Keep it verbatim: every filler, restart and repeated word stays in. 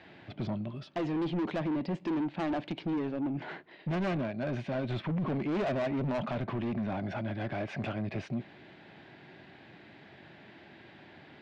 was Besonderes. Also nicht nur Klarinettistinnen fallen auf die Knie, sondern... Nein, nein, nein, es ist also das Publikum eh, aber eben auch gerade Kollegen sagen, es ist einer der geilsten Klarinettisten.